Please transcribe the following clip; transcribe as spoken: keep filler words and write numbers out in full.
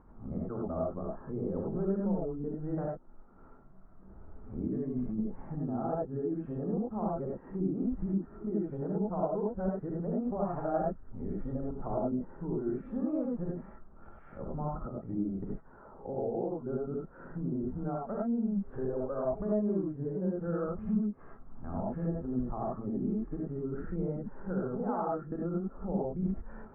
你说爸爸也为了梦的vida Iedereen na de uw tagen, die uw zijn tagen, dat is niet waar. Uw zijn tagen, hoe snitten, zo mag het niet. Oh, dat is niet naar een, terwijl men nu in het dorpje. Nou, zijn tagen niet, dat is geen, ja, dat is hobby.